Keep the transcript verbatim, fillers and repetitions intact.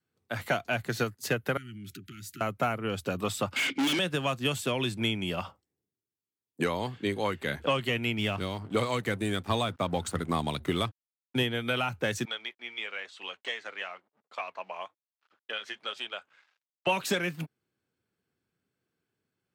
Ehkä, ehkä sieltä, sieltä terävimmästä päästään tää ryöstäjä tuossa. Mä mietin vaan, että jos se olisi ninja. Joo, niin oikein. Oikein ninja. Joo, oikeat ninjat. Hän laittaa bokserit naamalle, kyllä. Niin, ne lähtee sinne ninjareissulle keisaria kaatamaan. Ja sitten on siinä bokserit